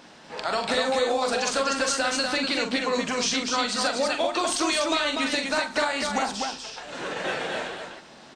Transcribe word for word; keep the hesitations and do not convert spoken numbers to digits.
I don't care who it was, I just don't understand the thinking of people who do sheep noises. What, what goes through your mind? You think that guy is Welsh?